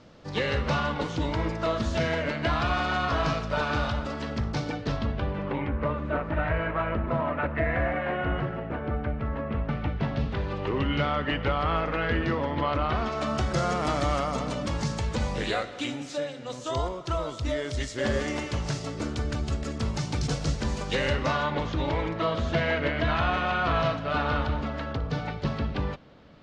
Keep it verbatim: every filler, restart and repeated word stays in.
Llevamos juntos serenata, juntos hasta el balcón aquel. Tú la guitarra y yo maraca. Ella quince, nosotros dieciséis. Llevamos juntos serenata.